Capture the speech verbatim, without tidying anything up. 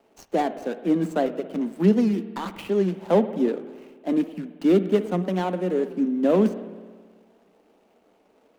steps or insight that can really actually help you. And if you did get something out of it, or if you know